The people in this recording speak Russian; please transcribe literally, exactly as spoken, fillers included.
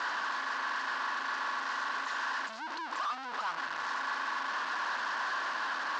ютуб, а ну-ка.